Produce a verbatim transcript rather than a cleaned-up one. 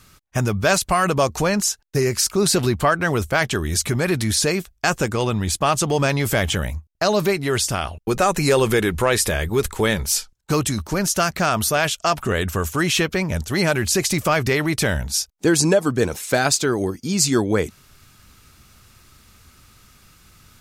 And the best part about Quince, they exclusively partner with factories committed to safe, ethical, and responsible manufacturing. Elevate your style without the elevated price tag with Quince. Go to quince.com slash upgrade for free shipping and three sixty-five day returns. There's never been a faster or easier way.